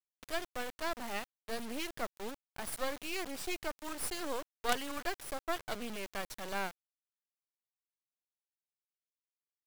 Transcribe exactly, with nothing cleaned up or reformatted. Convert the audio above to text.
एकर बड़का भाई रणधीर कपूर आ स्वर्गीय ऋषि कपूर सेहो बॉलीवुडक सफल अभिनेता छलाह।